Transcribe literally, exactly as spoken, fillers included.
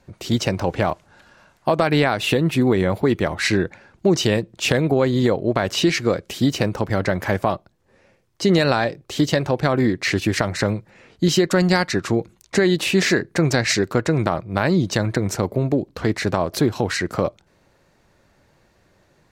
提前投票。澳大利亚选举委员会表示，目前全国已有五百七十个提前投票站开放。近年来，提前投票率持续上升，一些专家指出，这一趋势正在使各政党难以将政策公布推迟到最后时刻。